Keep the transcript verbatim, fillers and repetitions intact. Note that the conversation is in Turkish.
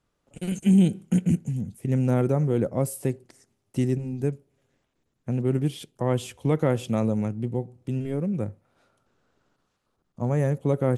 filmlerden böyle Aztek dilinde hani böyle bir aş kulak aşinalığım var. Bir bok bilmiyorum da. Ama yani kulak